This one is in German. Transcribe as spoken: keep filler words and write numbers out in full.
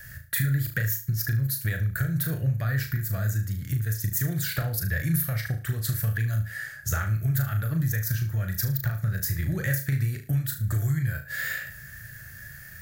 natürlich bestens genutzt werden könnte, um beispielsweise die Investitionsstaus in der Infrastruktur zu verringern, sagen unter anderem die sächsischen Koalitionspartner der C D U, S P D und Grüne.